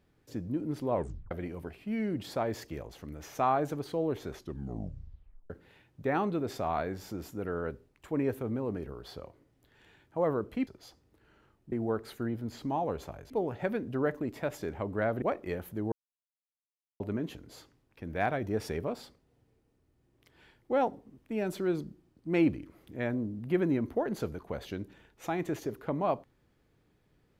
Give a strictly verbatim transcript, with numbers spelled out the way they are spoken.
Newton's law of gravity over huge size scales, from the size of a solar system down to the sizes that are a twentieth of a millimeter or so. However, people, it works for even smaller sizes. People haven't directly tested how gravity, what if there were dimensions? Can that idea save us? Well, the answer is maybe. And given the importance of the question, scientists have come up